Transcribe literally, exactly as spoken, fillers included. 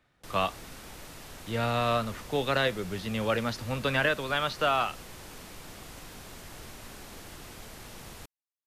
か。いやー、あの福岡ライブ無事に終わりました。本当にありがとうございました。